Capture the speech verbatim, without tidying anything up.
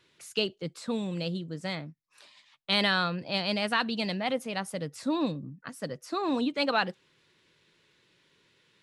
escape the tomb that he was in. And um, and, and as I began to meditate, I said, a tomb. I said, a tomb. When you think about it,